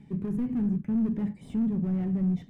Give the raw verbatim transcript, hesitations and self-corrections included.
Il possède un diplôme de percussion du Royal Danish